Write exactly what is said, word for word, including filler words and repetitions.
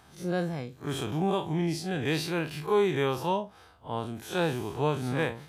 쓰는 사이. 그렇죠. 누군가 고민이 있으면 내 시간을 기꺼이 내어서 어, 좀 투자해주고 도와주는데